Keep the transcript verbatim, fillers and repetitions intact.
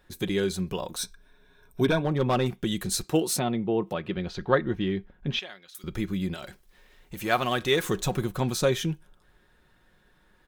videos and blogs. We don't want your money, but you can support Sounding Board by giving us a great review and sharing us with the people you know. If you have an idea for a topic of conversation,